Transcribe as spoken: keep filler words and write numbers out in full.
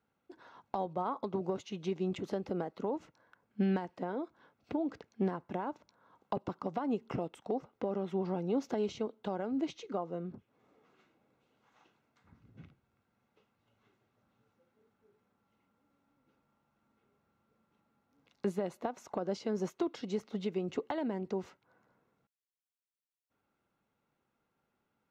Oba o długości dziewięć centymetrów, metę, punkt napraw, opakowanie klocków po rozłożeniu staje się torem wyścigowym. Zestaw składa się ze stu trzydziestu dziewięciu elementów.